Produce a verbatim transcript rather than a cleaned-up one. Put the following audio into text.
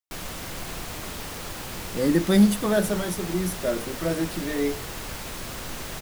E aí depois a gente conversa mais sobre isso, cara. Foi um prazer te ver aí.